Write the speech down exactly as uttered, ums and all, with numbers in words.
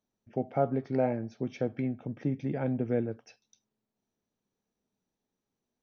for public lands which have been completely undeveloped.